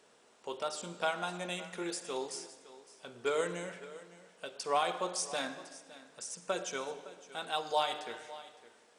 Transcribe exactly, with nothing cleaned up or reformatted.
potassium permanganate crystals, a burner, a tripod stand, a spatula and a lighter.